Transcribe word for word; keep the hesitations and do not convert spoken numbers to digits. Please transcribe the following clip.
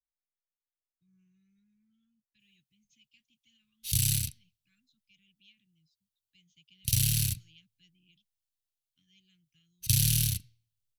Mm, pero yo pensé que a ti te daban un día de descanso, que era el viernes. Pensé que de pronto podías pedir adelantado un día.